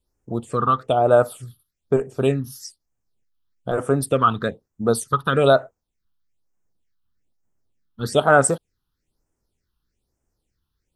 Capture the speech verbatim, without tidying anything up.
واتفرجت على فريندز. على فريندز طبعا كان، بس اتفرجت عليه ولا لا؟ الصراحه انا صح.